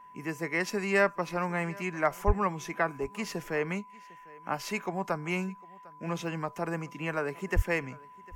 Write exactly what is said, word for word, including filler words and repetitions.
y desde que ese día pasaron a emitir la fórmula musical de Kiss F M, así como también unos años más tarde emitirían la de Hit F M.